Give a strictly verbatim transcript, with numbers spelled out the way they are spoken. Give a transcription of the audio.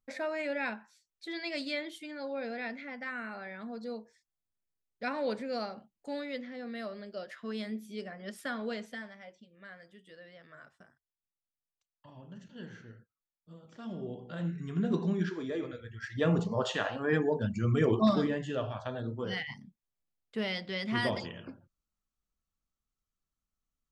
稍微有点儿，就是那个烟熏的味儿有点儿太大了，然后就，然后我这个公寓它又没有那个抽烟机，感觉散味散的还挺慢的，就觉得有点麻烦。哦，那确实是，呃，但我，呃，你们那个公寓是不是也有那个就是烟雾警报器啊？因为我感觉没有抽嗯，烟机的话，它那个会对对对，会它那报警。